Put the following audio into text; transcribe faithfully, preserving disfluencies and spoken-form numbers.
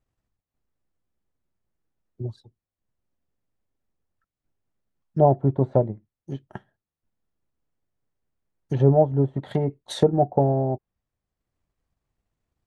Merci. Non, plutôt salé. Je, je mange le sucré seulement quand...